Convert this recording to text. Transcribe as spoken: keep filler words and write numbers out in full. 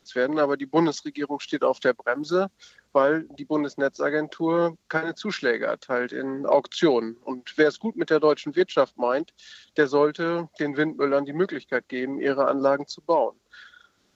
werden. Aber die Bundesregierung steht auf der Bremse, weil die Bundesnetzagentur keine Zuschläge erteilt in Auktionen. Und wer es gut mit der deutschen Wirtschaft meint, der sollte den Windmüllern die Möglichkeit geben, ihre Anlagen zu bauen.